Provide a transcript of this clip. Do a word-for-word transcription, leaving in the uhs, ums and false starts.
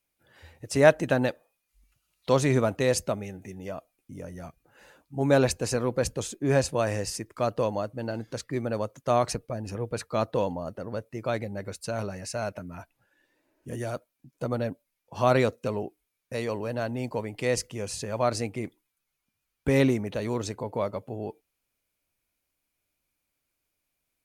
Et se jätti tänne tosi hyvän testamentin ja, ja, ja mun mielestä se rupesi tuossa yhdessä vaiheessa sitten katoamaan, että mennään nyt tässä kymmenen vuotta taaksepäin, niin se rupesi katoamaan, että ruvettiin kaiken näköistä sählää ja säätämään. Ja, ja tämmöinen harjoittelu ei ollut enää niin kovin keskiössä, ja varsinkin peli, mitä Jursi koko aika puhuu,